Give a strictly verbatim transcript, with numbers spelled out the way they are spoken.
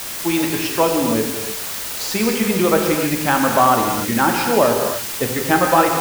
screen that you're struggling with, see what you can do about changing the camera body. If you're not sure, if your camera body